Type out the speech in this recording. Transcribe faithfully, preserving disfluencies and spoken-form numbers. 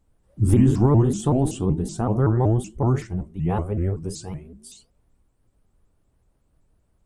This road is also the southernmost portion of the Avenue of the Saints.